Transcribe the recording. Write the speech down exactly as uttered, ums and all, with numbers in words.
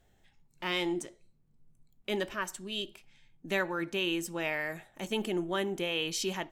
And in the past week, there were days where I think in one day she had